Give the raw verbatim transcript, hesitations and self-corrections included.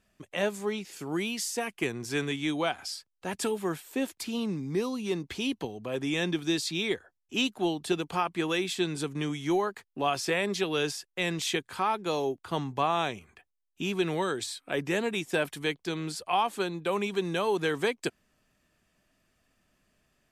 every three seconds in the U S That's over fifteen million people by the end of this year, equal to the populations of New York, Los Angeles, and Chicago combined. Even worse, identity theft victims often don't even know they're victims.